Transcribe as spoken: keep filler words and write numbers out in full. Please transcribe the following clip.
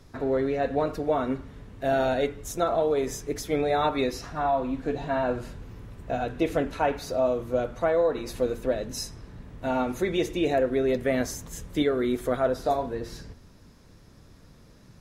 Where we had one-to-one, uh, it's not always extremely obvious how you could have uh, different types of uh, priorities for the threads. Um, FreeBSD had a really advanced theory for how to solve this.